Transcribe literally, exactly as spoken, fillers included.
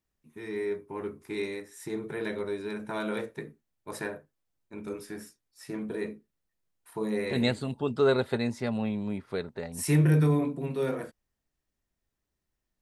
eh, porque siempre la cordillera estaba al oeste, o sea, entonces siempre Tenías fue, un punto de referencia muy, muy fuerte ahí. siempre tuve un punto de referencia.